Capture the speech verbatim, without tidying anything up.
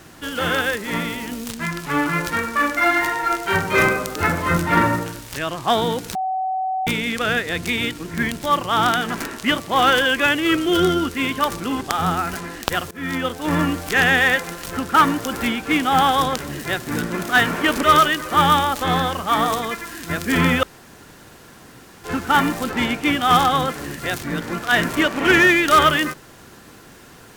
Der Hauptliebe, er geht und kühn voran, wir folgen ihm mutig auf Blutbahn. Er führt uns jetzt zu Kampf und Sieg hinaus, er führt uns ein Vierbror ins Vaterhaus. Er führt zu Kampf und Sieg hinaus, er führt uns ein Vier Brüder ins